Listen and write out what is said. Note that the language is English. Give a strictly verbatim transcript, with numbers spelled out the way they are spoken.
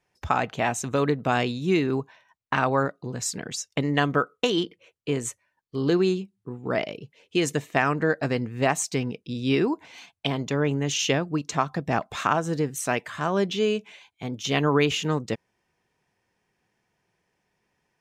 podcasts voted by you, our listeners. And number eight is Louis Ray. He is the founder of Investing You. And during this show, we talk about positive psychology and generational differences.